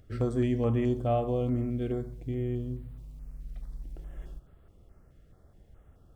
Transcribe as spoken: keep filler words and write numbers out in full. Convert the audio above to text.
és az ő ivadékával mindörökké.